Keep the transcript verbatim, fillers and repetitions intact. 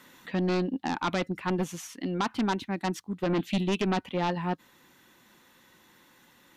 können, äh, arbeiten kann. Das ist in Mathe manchmal ganz gut, wenn man viel Legematerial hat.